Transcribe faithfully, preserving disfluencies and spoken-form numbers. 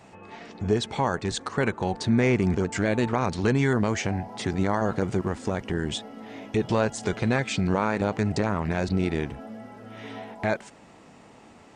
This part is critical to mating the dreaded rod's linear motion to the arc of the reflectors. It lets the connection ride up and down as needed. At